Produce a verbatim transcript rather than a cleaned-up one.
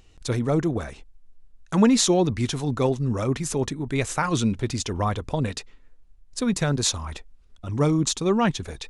So he rode away. And when he saw the beautiful golden road, he thought it would be a thousand pities to ride upon it. So he turned aside, and rode to the right of it.